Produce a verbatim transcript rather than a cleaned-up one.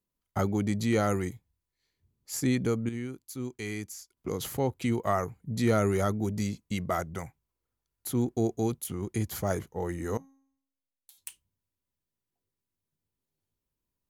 Agodi G R A, C W two eight plus four Q R G R A Agodi Ibadan two zero zero two eight five Ọ̀yọ́.